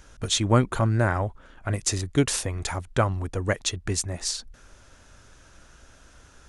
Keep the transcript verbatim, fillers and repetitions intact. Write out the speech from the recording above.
but she won't come now, and it is a good thing to have done with the wretched business.